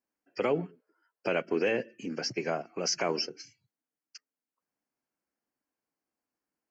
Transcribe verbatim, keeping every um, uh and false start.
Prou per a poder investigar les causes.